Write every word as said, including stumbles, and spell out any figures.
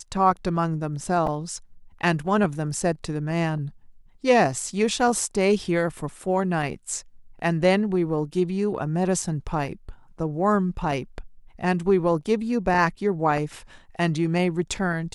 talked among themselves, and one of them said to the man, "Yes, you shall stay here for four nights, and then we will give you a medicine pipe, the worm pipe, and we will give you back your wife, and you may return